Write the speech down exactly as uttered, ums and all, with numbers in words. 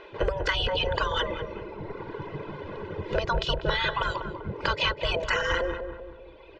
มึงใจเย็นๆก่อนไม่ต้องคิดมากหรอกก็แค่เปลี่ยนจาน